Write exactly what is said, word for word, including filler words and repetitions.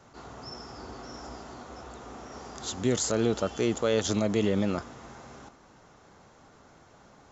сбер салют а ты и твоя жена беременна